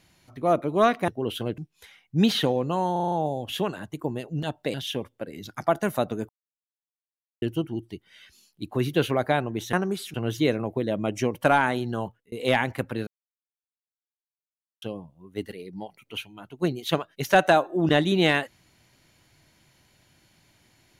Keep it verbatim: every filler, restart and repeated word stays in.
particolare per quello, quello sono, mi sono suonati come una pena sorpresa, a parte il fatto che detto tutti i quesiti sulla cannabis, cannabis sono, sì, erano quelli a maggior traino e anche preso, vedremo tutto sommato, quindi insomma è stata una linea